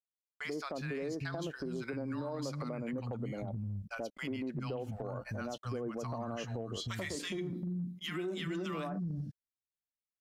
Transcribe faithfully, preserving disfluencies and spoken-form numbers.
based on today's chemistry, there's an enormous amount of nickel demand that we need to build for, and that's really what's on our shoulders. Okay, so you're, you're in the right.